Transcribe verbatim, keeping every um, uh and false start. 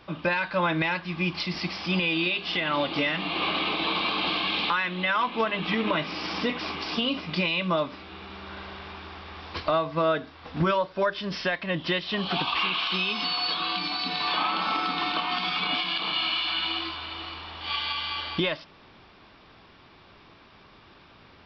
I'm back on my Matthew V two sixteen eighty-eight channel again. I am now going to do my sixteenth game of of uh, Wheel of Fortune second edition for the P C. Yes.